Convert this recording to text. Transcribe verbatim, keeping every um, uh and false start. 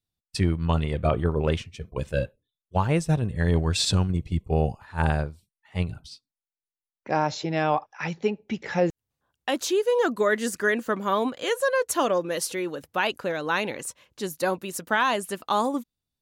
to money, about your relationship with it. Why is that an area where so many people have hangups? Gosh, you know, I think because achieving a gorgeous grin from home isn't a total mystery with Bite Clear aligners. Just don't be surprised if all of